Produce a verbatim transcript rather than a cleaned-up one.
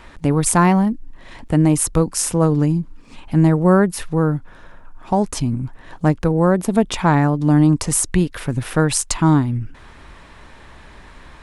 They were silent, then they spoke slowly, and their words were halting, like the words of a child learning to speak for the first time.